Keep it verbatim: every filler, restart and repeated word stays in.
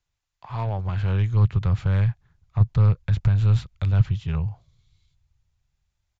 How much my salary go to the fare after expenses I left is zero.